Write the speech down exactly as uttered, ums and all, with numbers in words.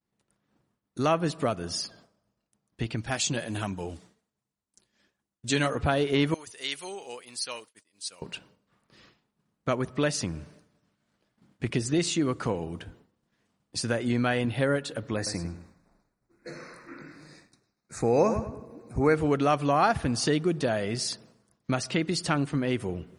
Love as brothers. Be compassionate and humble. Do not repay evil with evil or insult with insult, but with blessing, because this you are called, so that you may inherit a blessing. For whoever would love life and see good days must keep his tongue from evil